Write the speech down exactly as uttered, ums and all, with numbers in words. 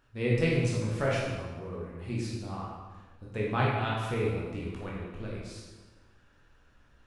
They had taken some refreshment on the road and hastened on, that they might not fail at the appointed place.